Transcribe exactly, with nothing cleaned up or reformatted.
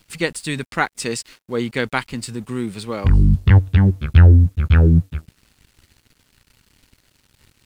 forget to do the practice where you go back into the groove as well.